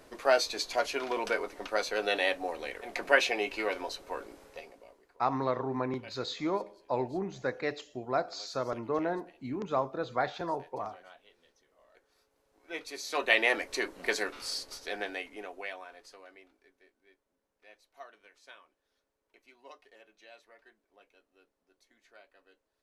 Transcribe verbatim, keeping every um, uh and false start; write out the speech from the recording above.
Compress, just touch it a little bit with the compressor and then add more later. And compression and E Q are the most important thing about recording. Amb la romanització, alguns d'aquests poblats s'abandonen i uns altres baixen el pla. It's just so dynamic too, because they're, and then they, you know, wail on it. So I mean, it, it, it, that's part of their sound. If you look at a jazz record, like a, the the two track of it,